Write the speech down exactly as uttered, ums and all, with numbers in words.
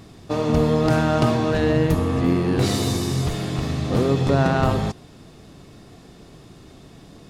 Oh, how it feels about